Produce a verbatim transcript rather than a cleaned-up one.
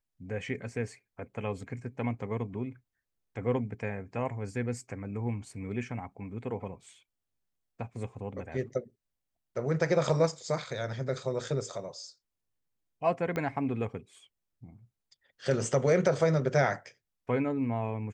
ده شيء اساسي. حتى لو ذاكرت الثمان تجارب دول، تجارب بتاع بتعرف ازاي بس تعمل لهم سيميوليشن على الكمبيوتر وخلاص، تحفظ الخطوات اوكي. بتاعتهم. طب طب وانت كده خلصت صح؟ يعني حدك خل- خلص خلاص؟ اه تقريبا الحمد لله خلص. خلص. طب وامتى الفاينل بتاعك؟ فاينل ما